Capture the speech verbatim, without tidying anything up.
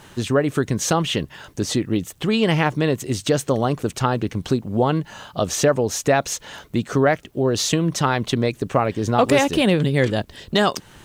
is ready for consumption. The suit reads, three and a half minutes is just the length of time to complete one of several steps. The correct or assumed time to make the product is not okay, listed. Okay, I can't even hear that. Now,